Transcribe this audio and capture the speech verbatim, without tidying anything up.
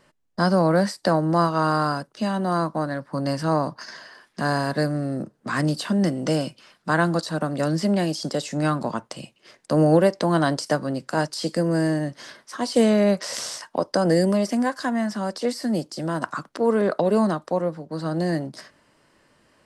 나도 어렸을 때 엄마가 피아노 학원을 보내서 나름 많이 쳤는데 말한 것처럼 연습량이 진짜 중요한 것 같아. 너무 오랫동안 안 치다 보니까 지금은 사실 어떤 음을 생각하면서 칠 수는 있지만 악보를 어려운 악보를 보고서는